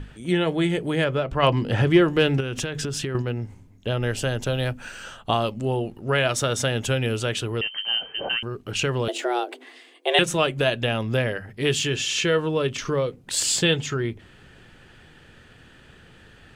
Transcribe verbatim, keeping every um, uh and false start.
You know, we we have that problem. Have you ever been to Texas? You ever been down there, San Antonio? Uh, well, right outside of San Antonio is actually where a Chevrolet truck, and it's like that down there. It's just Chevrolet truck century.